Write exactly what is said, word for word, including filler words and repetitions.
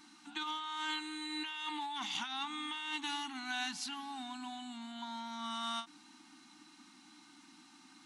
أن محمد رسول الله